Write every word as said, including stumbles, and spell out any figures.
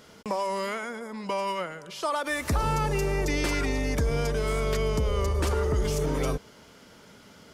Bah ouais, bah ouais, j'sors la bécane.